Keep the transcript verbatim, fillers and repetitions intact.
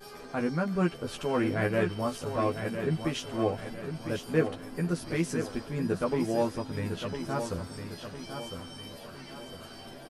I remembered a story I read once about an impish dwarf that lived in the spaces between the double walls of an ancient castle.